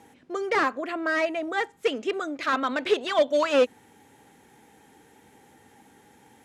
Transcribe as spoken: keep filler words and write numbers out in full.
มึงด่ากูทำไมในเมื่อสิ่งที่มึงทำอ่ะมันผิดยิ่งกว่ากูอีก